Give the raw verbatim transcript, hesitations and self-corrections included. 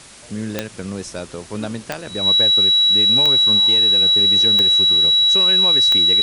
Müller per noi è stato fondamentale, abbiamo aperto le, le nuove frontiere della televisione per il futuro. Sono le nuove sfide.